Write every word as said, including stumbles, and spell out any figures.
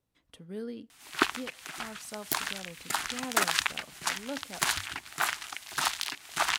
to really get ourselves together, to gather ourselves, to look at